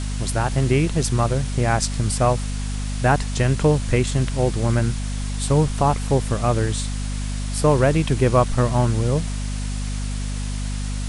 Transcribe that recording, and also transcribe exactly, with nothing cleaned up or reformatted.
Was that indeed his mother, he asked himself, that gentle, patient old woman, so thoughtful for others, so ready to give up her own will?